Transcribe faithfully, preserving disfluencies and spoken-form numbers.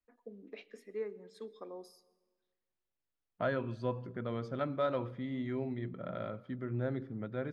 لهم ضحك سريع ينسوه خلاص. ايوه بالظبط كده. ويا سلام بقى لو في يوم يبقى في برنامج في المدارس